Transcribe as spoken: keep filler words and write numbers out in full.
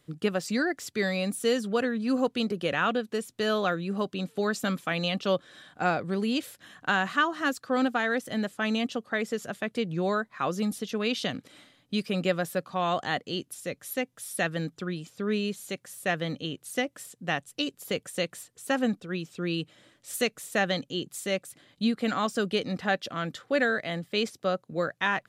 give us your experiences. What are you hoping to get out of this bill? Are you hoping for some financial uh, relief? Uh, how has coronavirus and the financial crisis affected your housing situation? You can give us a call at eight six six, seven three three, six seven eight six. That's eight six six, seven three three, six seven eight six. You can also get in touch on Twitter and Facebook. We're at